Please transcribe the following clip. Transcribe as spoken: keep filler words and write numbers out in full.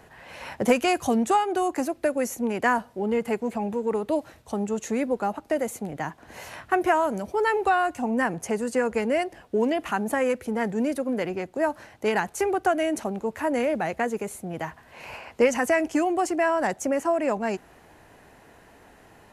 대기의 건조함도 계속되고 있습니다. 오늘 대구 경북으로도 건조주의보가 확대됐습니다. 한편 호남과 경남, 제주 지역에는 오늘 밤 사이에 비나 눈이 조금 내리겠고요. 내일 아침부터는 전국 하늘 맑아지겠습니다. 내일 자세한 기온 보시면 아침에 서울이 영하